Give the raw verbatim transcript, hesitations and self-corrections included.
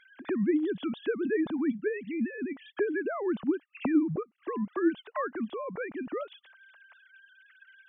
Convenience of seven days a week banking and extended hours with Cube from First Arkansas Bank and Trust.